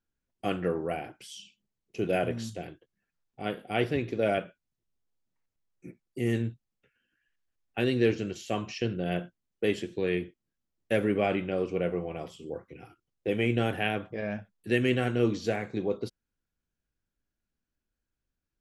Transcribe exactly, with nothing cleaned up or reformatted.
under wraps to that mm. extent. I, I think that in, I think there's an assumption that basically everybody knows what everyone else is working on. They may not have, yeah. they may not know exactly what the